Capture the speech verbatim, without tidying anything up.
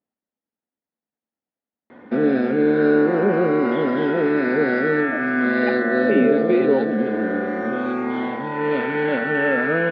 Sì, è vero.